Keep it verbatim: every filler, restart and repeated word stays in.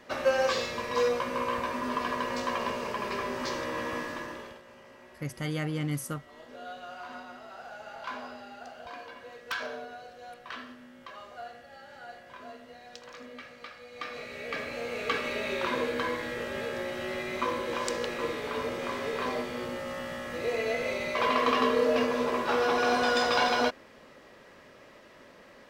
Que estaría bien eso.